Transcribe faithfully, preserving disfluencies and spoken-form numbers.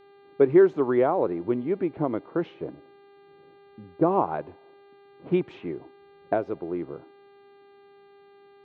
But here's the reality. When you become a Christian, God keeps you as a believer.